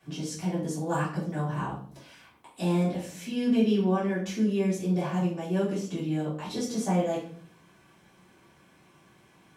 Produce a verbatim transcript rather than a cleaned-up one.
just kind of this lack of know-how. And a few, maybe one or two years into having my yoga studio, I just decided, like,